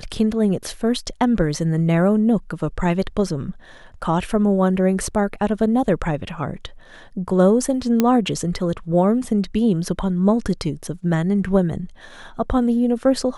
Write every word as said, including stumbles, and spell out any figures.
kindling its first embers in the narrow nook of a private bosom, caught from a wandering spark out of another private heart, glows and enlarges until it warms and beams upon multitudes of men and women, upon the universal